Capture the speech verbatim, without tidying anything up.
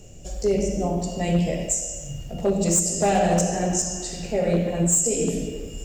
did not make it. Apologies to Bernard and to Kerry and Steve.